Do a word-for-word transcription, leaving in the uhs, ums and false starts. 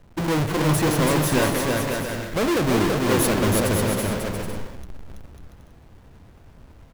Informazioa zabaltzeak. Baina du, gauzak